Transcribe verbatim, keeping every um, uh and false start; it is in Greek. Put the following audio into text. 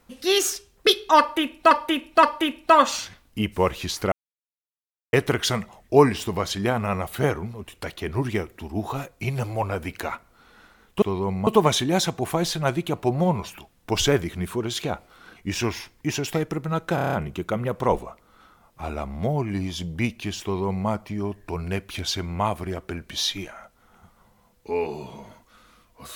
Εκείς ποιοτιτοτιτοτιτος, είπε ο αρχιστράτης. Έτρεξαν όλοι στο βασιλιά να αναφέρουν ότι τα καινούρια του ρούχα είναι μοναδικά. Το δωμάτιο το βασιλιάς αποφάσισε να δει και από μόνος του πως έδειχνε η φορεσιά. Ίσως, ίσως θα έπρεπε να κάνει και καμιά πρόβα. Αλλά μόλις μπήκε στο δωμάτιο τον έπιασε μαύρη απελπισία. «Ω,